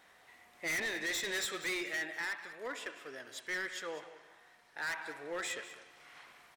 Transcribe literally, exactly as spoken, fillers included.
And in addition, this would be an act of worship for them, a spiritual act of worship.